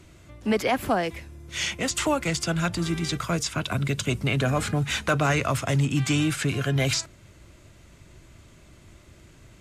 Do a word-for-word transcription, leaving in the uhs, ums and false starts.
Mit Erfolg. Erst vorgestern hatte sie diese Kreuzfahrt angetreten, in der Hoffnung, dabei auf eine Idee für ihre nächsten